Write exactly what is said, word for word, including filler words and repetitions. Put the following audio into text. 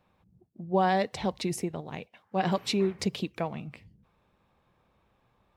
What helped you see the light? What helped you to keep going?